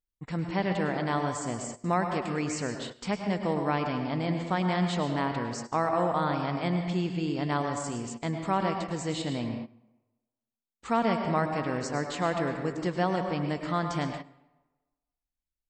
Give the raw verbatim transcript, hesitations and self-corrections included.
Competitor analysis, market research, technical writing and in financial matters, R O I and N P V analyses, and product positioning. Product marketers are chartered with developing the content